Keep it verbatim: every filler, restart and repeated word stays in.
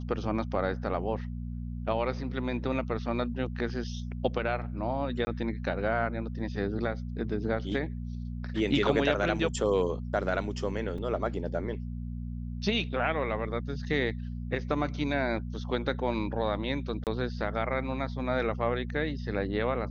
personas para esta labor. Ahora simplemente una persona lo único que hace es operar, ¿no? Ya no tiene que cargar, ya no tiene ese desgas- desgaste. Y, y entiendo como que ya tardará aprendió, mucho, tardará mucho menos, ¿no? La máquina también. sí, claro, la verdad es que esta máquina pues cuenta con rodamiento, entonces agarran una zona de la fábrica y se la lleva a la